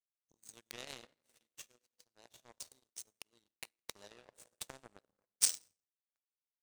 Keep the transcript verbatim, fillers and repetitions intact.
The game featured the national teams and league playoff tournaments.